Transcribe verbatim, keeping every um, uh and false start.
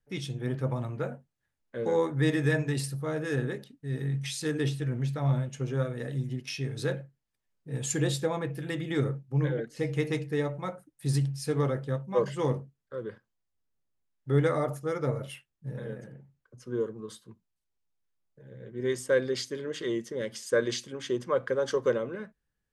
için veri tabanında Evet. o veriden de istifade ederek e, kişiselleştirilmiş tamamen çocuğa veya ilgili kişiye özel e, süreç devam ettirilebiliyor. Bunu Evet. tek tek de yapmak, fiziksel olarak yapmak Zor. zor. Tabii. Böyle artıları da var. E, Evet. Katılıyorum dostum. Ee, bireyselleştirilmiş eğitim, yani kişiselleştirilmiş eğitim hakikaten çok önemli.